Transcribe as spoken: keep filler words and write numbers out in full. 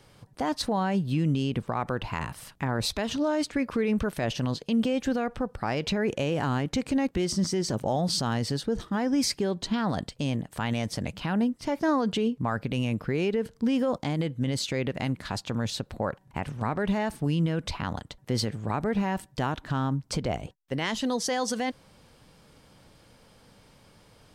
That's why you need Robert Half. Our specialized recruiting professionals engage with our proprietary A I to connect businesses of all sizes with highly skilled talent in finance and accounting, technology, marketing and creative, legal and administrative, and customer support. At Robert Half, we know talent. Visit robert half dot com today. The national sales event